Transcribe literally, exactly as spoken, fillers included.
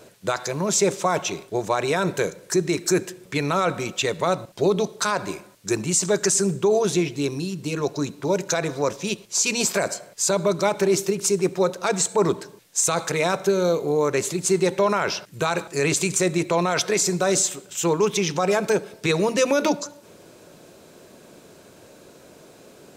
Dacă nu se face o variantă cât de cât prin Albi ceva, podul cade. Gândiți-vă că sunt douăzeci de mii de locuitori care vor fi sinistrați. S-a băgat restricție de pod, a dispărut. S-a creat uh, o restricție de tonaj, dar restricția de tonaj trebuie să-mi dai soluții și variantă pe unde mă duc.